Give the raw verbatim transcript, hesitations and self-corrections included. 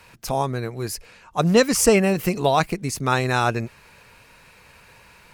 time, and it was, I've never seen anything like it, this Maynard. And